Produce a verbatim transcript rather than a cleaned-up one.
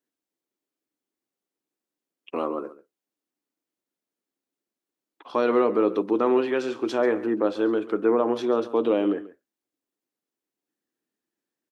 Ah, vale. Joder, bro, pero tu puta música se escuchaba que flipas, eh. Me desperté por la música a las cuatro a eme.